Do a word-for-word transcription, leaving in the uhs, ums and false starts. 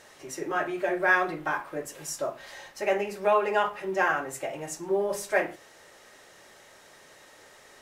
So it might be you go rounding backwards and stop. So again, these rolling up and down is getting us more strength.